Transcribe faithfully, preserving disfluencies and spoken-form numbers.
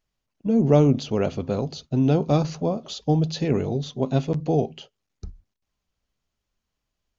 No roads were ever built and no earthworks or materials were ever bought.